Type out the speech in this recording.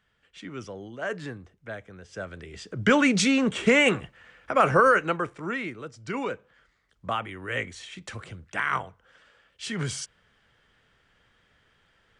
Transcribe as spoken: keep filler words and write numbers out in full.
She was a legend back in the seventies. Billie Jean King. How about her at number three? Let's do it. Bobby Riggs. She took him down. She was...